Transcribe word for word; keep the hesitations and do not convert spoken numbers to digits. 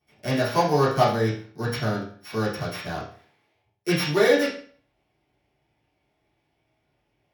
and a fumble recovery return for a touchdown. It's rare that